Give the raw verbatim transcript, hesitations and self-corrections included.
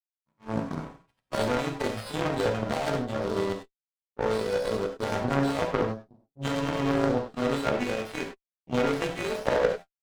Ada intención de daño, de, o de, de, de, no, pero no, no, no lo sabía decir. No lo he sentido hasta ahora.